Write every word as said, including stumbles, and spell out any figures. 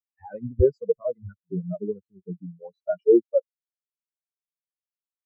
adding to this, so they're probably going to have to do another one as soon as they do more specials, but